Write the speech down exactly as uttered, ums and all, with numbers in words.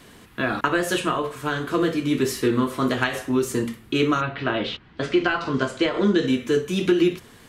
Ja. Aber ist euch mal aufgefallen, Comedy-Liebesfilme von der Highschool sind immer gleich. Es geht darum, dass der Unbeliebte die beliebt.